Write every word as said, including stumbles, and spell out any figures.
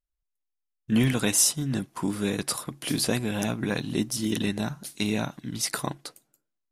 Nul récit ne pouvait être plus agréable à lady Helena et à miss Grant.